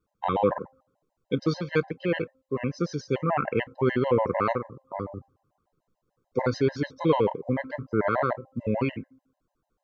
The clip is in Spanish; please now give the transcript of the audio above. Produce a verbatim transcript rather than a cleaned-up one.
ahorro. Entonces fíjate que con este sistema he podido ahorrar, uh, por así decirlo, una cantidad muy,